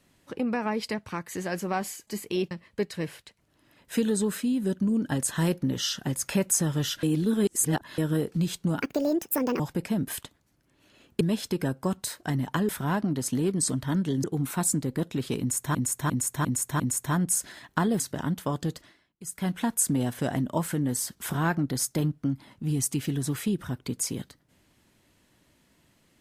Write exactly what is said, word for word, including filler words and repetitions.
Im Bereich der Praxis, also was das Ethik betrifft. Philosophie wird nun als heidnisch, als ketzerisch, nicht nur abgelehnt, sondern auch bekämpft. Ihr mächtiger Gott, eine all Fragen des Lebens und Handelns umfassende göttliche Instanz, Instanz, Instanz, alles beantwortet, ist kein Platz mehr für ein offenes, fragendes Denken, wie es die Philosophie praktiziert.